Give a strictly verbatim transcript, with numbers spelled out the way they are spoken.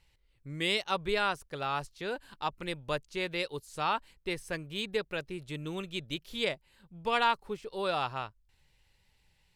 में अभ्यास क्लासा च अपने बच्चे दे उत्साह ते संगीत दे प्रति जुनून गी दिक्खियै बड़ा खुश होआ हा।